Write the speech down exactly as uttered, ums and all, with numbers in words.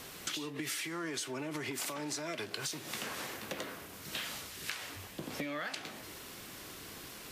will be furious whenever he finds out it doesn't. Everything all right?